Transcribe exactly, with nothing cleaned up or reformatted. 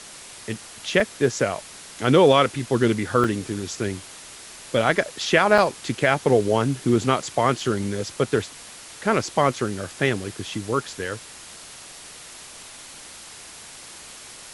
And check this out. I know a lot of people are going to be hurting through this thing, but I got shout out to Capital One, who is not sponsoring this, but they're kind of sponsoring our family because she works there.